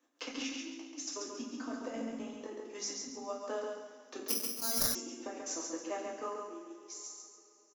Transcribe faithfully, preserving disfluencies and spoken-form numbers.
Case was decontaminated using water to minimize the effects of the chemical release.